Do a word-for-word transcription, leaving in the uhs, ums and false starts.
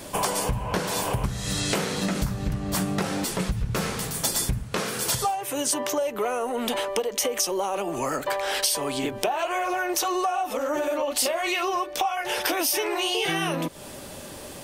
Life is a playground, but it takes a lot of work. So you better learn to love her, it'll tear you apart. Cause in the end